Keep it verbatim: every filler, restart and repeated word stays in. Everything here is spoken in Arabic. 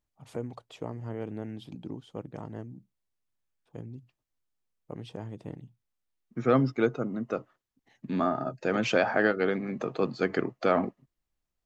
حرفيا ما كنتش بعمل حاجة غير ان انا انزل دروس وارجع انام، فاهمني؟ مش اي حاجة تاني. فيها مشكلتها ان انت ما بتعملش اي حاجه غير ان انت بتقعد تذاكر وبتاع،